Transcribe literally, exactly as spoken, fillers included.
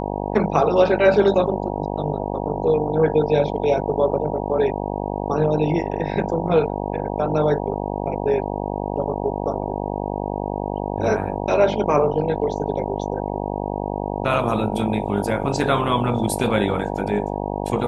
ভালোবাসাটা আসলে তখন তো বুঝতাম না, তখন তো মনে হইতো যে আসলে এত বড় থাকার পরে মাঝে মাঝে ই- তোমার কান্না পাইতো তাদের যখন বলতো আমাদের। আহ, হ্যাঁ, তারা আসলে ভালোর জন্য করছে যেটা করছে আর কি। তারা ভালোর জন্যই করেছে, এখন সেটা আমরা আমরা বুঝতে পারি অনেকটা, যে ছোট